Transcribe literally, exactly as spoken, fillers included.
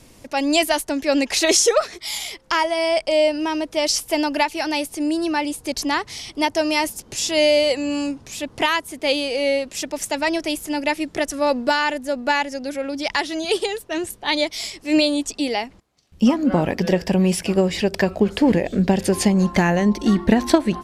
Pan niezastąpiony Krzysiu, ale y, mamy też scenografię, ona jest minimalistyczna, natomiast przy, m, przy pracy tej, y, przy powstawaniu tej scenografii pracowało bardzo, bardzo dużo ludzi, aż nie jestem w stanie wymienić ile. Jan Borek, dyrektor Miejskiego Ośrodka Kultury, bardzo ceni talent i pracowitość